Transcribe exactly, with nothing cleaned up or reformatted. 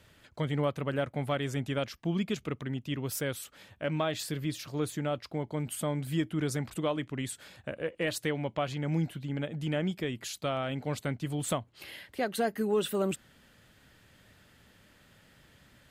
Continua a trabalhar com várias entidades públicas para permitir o acesso a mais serviços relacionados com a condução de viaturas em Portugal e, por isso, esta é uma página muito dinâmica e que está em constante evolução. Tiago, já que hoje falamos